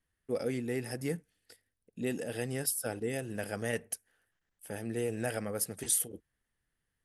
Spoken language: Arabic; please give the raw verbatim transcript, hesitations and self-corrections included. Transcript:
حلوة قوي، اللي هي الهاديه، اللي هي الاغاني يسطا، اللي هي النغمات، فاهم؟ اللي هي النغمه بس مفيش صوت.